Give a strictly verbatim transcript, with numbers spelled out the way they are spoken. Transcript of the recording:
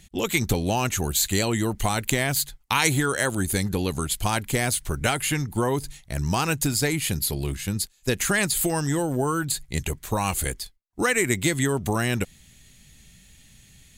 Looking to launch or scale your podcast? I Hear Everything delivers podcast production, growth, and monetization solutions that transform your words into profit. Ready to give your brand